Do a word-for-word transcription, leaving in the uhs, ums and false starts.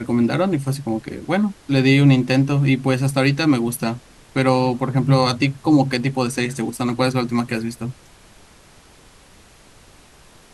recomendaron y fue así como que, bueno, le di un intento y pues hasta ahorita me gusta. Pero, por ejemplo, ¿a ti como qué tipo de series te gustan o cuál es la última que has visto?